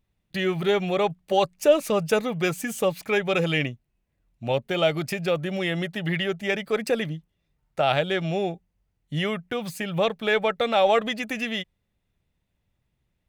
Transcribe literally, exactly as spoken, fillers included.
ଟ୍ୟୁବ୍‌ରେ ମୋର ପଚାଶ ହଜାରରୁ ବେଶି ସବସ୍କ୍ରାଇବର ହେଲେଣି । ମତେ ଲାଗୁଛି ଯଦି ମୁଁ ଏମିତି ଭିଡିଓ ତିଆରି କରିଚାଲିବି, ତା'ହେଲେ ମୁଁ "YouTube silver play' button" award ବି ଜିତିଯିବି ।